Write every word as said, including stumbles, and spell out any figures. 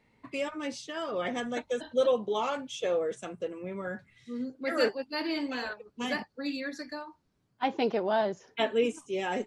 be on my show. I had like this little blog show or something, and we were. Mm-hmm. Was, we were, it, was that in? Uh, was that three years ago? I think it was. At least, yeah. I,